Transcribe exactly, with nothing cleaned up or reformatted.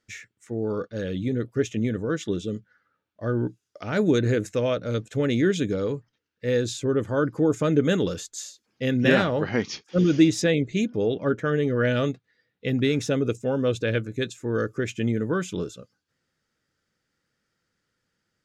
for a uni- Christian universalism are, I would have thought of twenty years ago as sort of hardcore fundamentalists. And now yeah, right. some of these same people are turning around and being some of the foremost advocates for a Christian universalism.